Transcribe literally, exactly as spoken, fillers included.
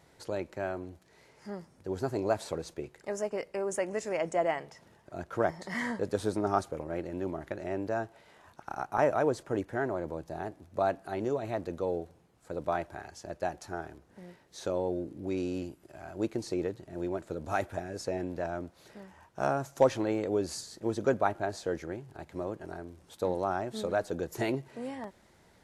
It's like um, hmm. there was nothing left, so to speak. It was like a, it was like literally a dead end. Uh, correct. This was in the hospital, right, in Newmarket, and uh, I, I was pretty paranoid about that. But I knew I had to go for the bypass at that time. Mm. So we uh, we conceded and we went for the bypass, and um, mm. uh, fortunately it was it was a good bypass surgery. I come out and I'm still alive, mm. so that's a good thing. Yeah.